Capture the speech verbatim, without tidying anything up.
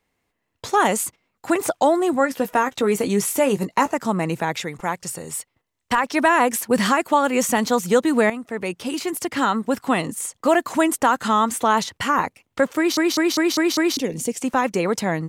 Plus, Quince only works with factories that use safe and ethical manufacturing practices. Pack your bags with high-quality essentials you'll be wearing for vacations to come with Quince. Go to quince.com slash pack for free, free, free, free, free, free, sixty-five day returns.